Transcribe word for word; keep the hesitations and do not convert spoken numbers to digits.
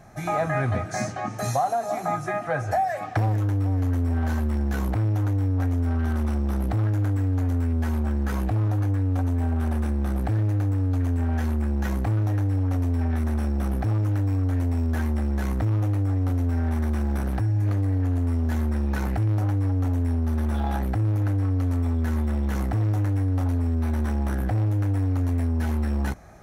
B M Remix. Balaji Music presents. Hey!